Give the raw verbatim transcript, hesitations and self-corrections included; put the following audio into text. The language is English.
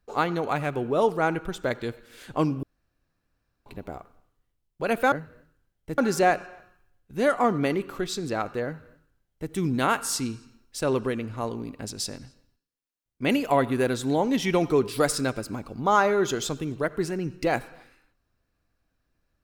I know I have a well-rounded perspective on what I'm talking about. What I found is that there are many Christians out there that do not see celebrating Halloween as a sin. Many argue that as long as you don't go dressing up as Michael Myers or something representing death,